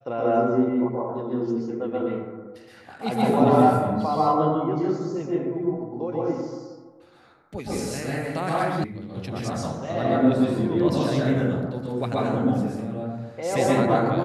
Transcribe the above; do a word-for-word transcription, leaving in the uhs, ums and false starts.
atrás e eu sei também. Agora, falando nisso, você viu dois. Pois é, tá aqui. Continuação. Nossa, já ainda não. Estou guardando. É